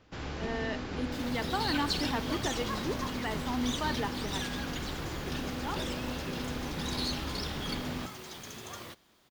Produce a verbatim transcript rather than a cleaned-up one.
Heu et qu'il n'y a pas un art thérapeute avec vous? Bah, ça en est quoi de l'art thérapie? D'accord.